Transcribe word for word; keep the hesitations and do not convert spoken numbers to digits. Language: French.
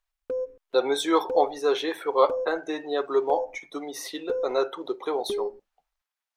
La mesure envisagée fera indéniablement du domicile un atout de prévention.